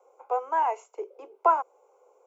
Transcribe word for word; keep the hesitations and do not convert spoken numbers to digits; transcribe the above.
Настя и папа.